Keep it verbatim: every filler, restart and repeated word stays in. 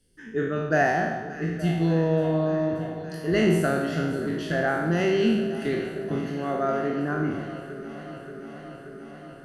E vabbè, e tipo, e lei mi stava dicendo che c'era Mary che continuava a avere dinamiche.